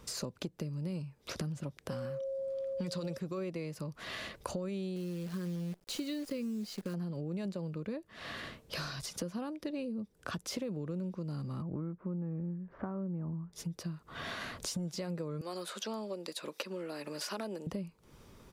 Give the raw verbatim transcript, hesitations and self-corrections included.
수 없기 때문에 부담스럽다. 저는 그거에 대해서 거의 한 취준생 시간 한 오 년 정도를 야 진짜 사람들이 가치를 모르는구나 막 울분을 쌓으며 진짜 진지한 게 얼마나 소중한 건데 저렇게 몰라 이러면서 살았는데